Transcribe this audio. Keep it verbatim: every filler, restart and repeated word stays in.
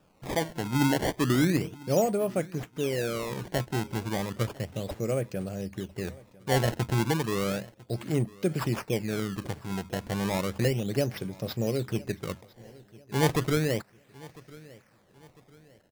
Gillade du? Ja, det var faktiskt eh, släppt ut lite grann en presskonferens förra veckan där han gick ut och det är rätt tydligt med det. Och inte precis gav några indikationer på att han har några förlängande Gensel utan snarare trycket på att det är rätt